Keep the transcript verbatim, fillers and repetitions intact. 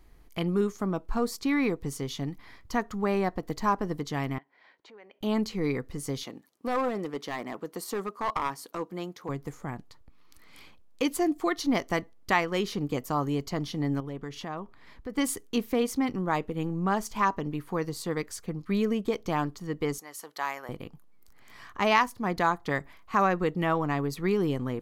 and move from a posterior position, tucked way up at the top of the vagina, to an anterior position, lower in the vagina, with the cervical os opening toward the front. It's unfortunate that dilation gets all the attention in the labor show, but this effacement and ripening must happen before the cervix can really get down to the business of dilating. I asked my doctor how I would know when I was really in labor,